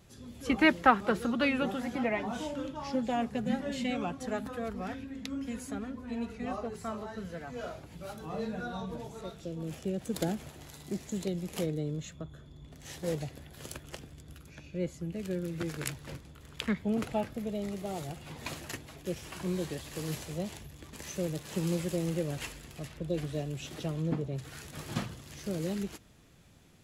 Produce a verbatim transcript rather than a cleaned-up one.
Step tahtası. Bu da yüz otuz iki liraymış. Şurada arkada şey var, traktör var. Pilsa'nın bin iki yüz doksan dokuz lira. Sektörün fiyatı da üç yüz elli TL'ymiş bak. Şöyle. Resimde görüldüğü gibi. Bunun farklı bir rengi daha var. Dur, bunu da göstereyim size. Şöyle kırmızı rengi var. Bak bu da güzelmiş. Canlı bir renk. Şöyle bir